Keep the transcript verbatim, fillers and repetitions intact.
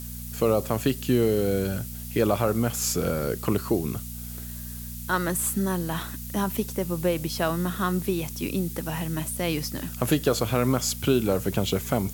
För att han fick ju hela Hermes kollektion. Ja men snälla, han fick det på baby shower, men han vet ju inte vad Hermes är just nu. Han fick alltså Hermes-prylar för kanske femtio